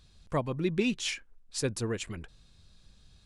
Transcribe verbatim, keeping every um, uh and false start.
"Probably beach," said Sir Richmond.